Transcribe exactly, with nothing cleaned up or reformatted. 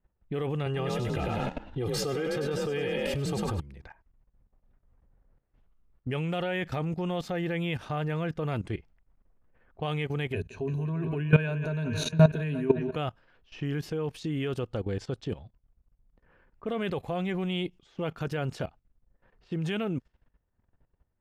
여러분 안녕하십니까? 역사를 찾아서의 김석환입니다. 명나라의 감군어사 일행이 한양을 떠난 뒤 광해군에게 촌호를 올려야 한다는 신하들의 요구가 쉴 새 없이 이어졌다고 했었지요. 그럼에도 광해군이 수락하지 않자 심지어는